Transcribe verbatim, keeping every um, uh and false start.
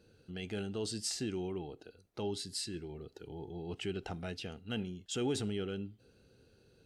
每个人都是赤裸裸的，都是赤裸裸的。我我我觉得坦白讲，那你所以为什么有人